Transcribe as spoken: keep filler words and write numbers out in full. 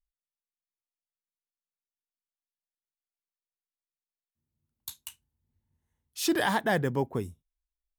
Shida a haɗa da bakwai.